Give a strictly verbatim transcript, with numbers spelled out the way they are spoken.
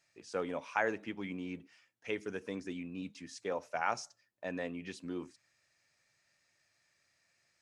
So, you know, hire the people you need, pay for the things that you need to scale fast, and then you just move